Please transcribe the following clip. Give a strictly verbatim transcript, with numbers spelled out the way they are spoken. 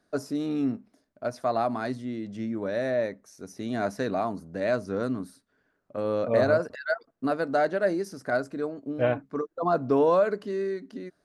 assim, a se falar mais de, de U X, assim, há, sei lá, uns dez anos, ah, era, Aham. era, na verdade era isso, os caras queriam um É, programador que, que